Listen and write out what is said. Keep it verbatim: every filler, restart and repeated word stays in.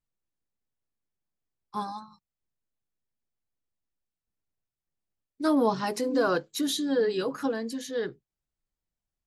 啊，那我还真的就是有可能就是。